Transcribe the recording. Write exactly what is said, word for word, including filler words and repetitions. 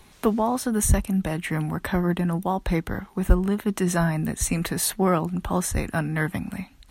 The walls of the second bedroom were covered in a wallpaper with a livid design that seemed to swirl and pulsate unnervingly.